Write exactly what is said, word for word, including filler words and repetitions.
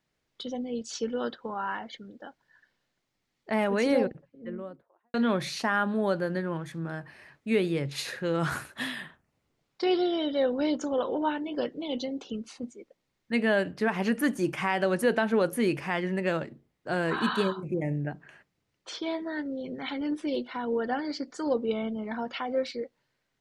就在那里骑骆驼啊什么的。哎，我也有我记得，骑骆驼，还有那种沙漠的那种什么越野车，对对对对，我也做了，哇，那个那个真挺刺激的。那个就是还是自己开的。我记得当时我自己开，就是那个呃一颠一颠的。天呐，你还能自己开？我当时是坐别人的，然后他就是